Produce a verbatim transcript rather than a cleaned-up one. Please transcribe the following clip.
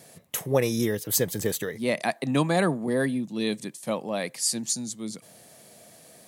twenty years of Simpsons history. Yeah, I, no matter where you lived, it felt like Simpsons was